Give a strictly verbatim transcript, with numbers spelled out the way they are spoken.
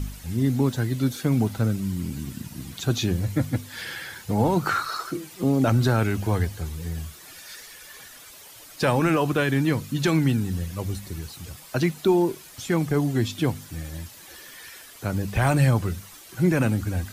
이 뭐 자기도 수영 못하는 처지에 어, 그, 어, 남자를 구하겠다고. 예. 자, 오늘 러브다이리는요 이정민님의 러브스토리였습니다. 아직도 수영 배우고 계시죠? 네. 다음에 대한해협을 횡단하는 그날.